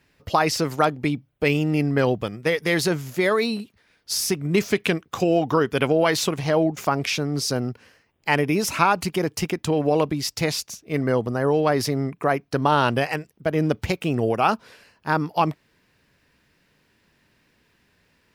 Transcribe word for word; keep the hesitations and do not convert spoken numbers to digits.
place of rugby been in Melbourne? There, there's a very significant core group that have always sort of held functions, and and it is hard to get a ticket to a Wallabies test in Melbourne. They're always in great demand, and but in the pecking order, um, I'm